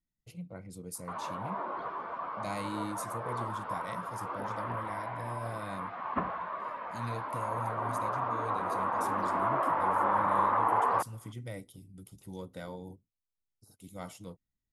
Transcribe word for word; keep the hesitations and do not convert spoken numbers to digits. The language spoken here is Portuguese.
para resolver certinho. Daí, se for para dividir tarefas, você pode dar uma olhada em hotel em alguma cidade boa. Daí você vai passando os links, daí eu vou olhando e vou te passando feedback do que, que o hotel, do que, que eu acho do